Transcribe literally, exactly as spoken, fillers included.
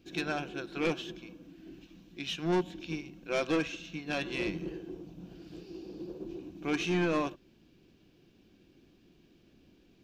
Wszystkie nasze troski i smutki, radości i nadzieje. Prosimy o